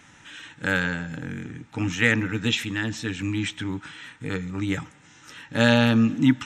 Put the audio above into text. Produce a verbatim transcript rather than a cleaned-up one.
uh, congénero das Finanças, ministro uh, Leão. Uh, e,